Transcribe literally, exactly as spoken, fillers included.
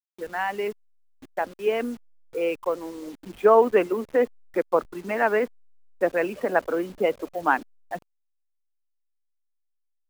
internacionales, también eh, con un show de luces que por primera vez se realiza en la provincia de Tucumán.